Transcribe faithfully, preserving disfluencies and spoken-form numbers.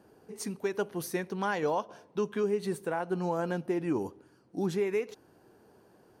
cinquenta por cento maior do que o registrado no ano anterior. O gerente